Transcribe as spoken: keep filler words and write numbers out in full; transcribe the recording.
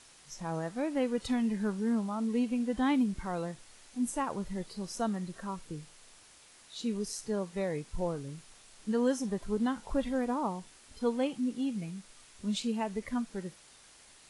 However, they returned to her room on leaving the dining-parlour, and sat with her till summoned to coffee. She was still very poorly, and Elizabeth would not quit her at all till late in the evening, when she had the comfort of